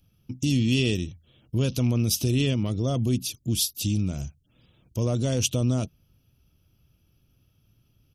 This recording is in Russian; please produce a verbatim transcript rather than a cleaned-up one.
И верь, в этом монастыре могла быть Устина. Полагаю, что она